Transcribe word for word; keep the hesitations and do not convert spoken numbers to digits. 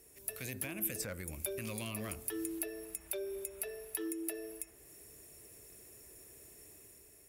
because it benefits everyone in the long run.